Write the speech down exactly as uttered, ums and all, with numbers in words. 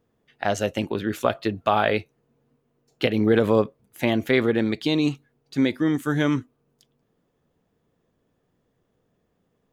as I think was reflected by getting rid of a fan favorite in McKinney to make room for him.